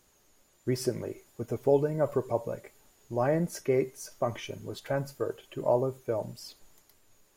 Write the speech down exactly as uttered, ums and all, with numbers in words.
Recently, with the folding of Republic, Lionsgate's function was transferred to Olive Films.